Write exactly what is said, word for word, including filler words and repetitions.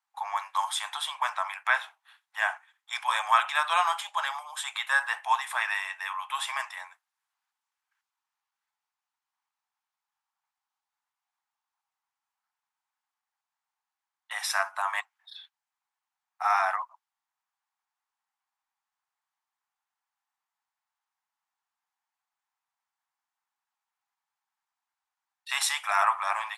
como en doscientos cincuenta mil pesos, ya. Y podemos alquilar toda la noche y ponemos musiquita de Spotify, de, de Bluetooth, ¿sí me entiendes? Exactamente. Claro. Sí, sí, claro, claro,